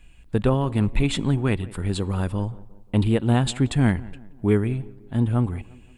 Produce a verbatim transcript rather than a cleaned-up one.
The dog impatiently waited for his arrival, and he at last returned, weary and hungry.